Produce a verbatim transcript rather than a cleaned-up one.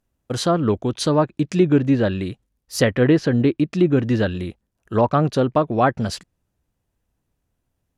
वर्सा लोकोत्सवाक इतली गर्दी जाल्ली, सॅटर्डे सण्डे इतली गर्दी जाल्ली, लोकांक चलपाक वाट नासली.